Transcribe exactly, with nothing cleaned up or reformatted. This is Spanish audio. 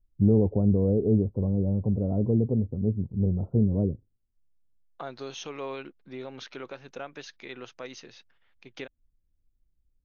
Luego, cuando e- ellos te van a llegar a comprar algo, le pones lo mismo, me imagino, vaya. Ah, entonces solo, el- digamos que lo que hace Trump es que los países que quieran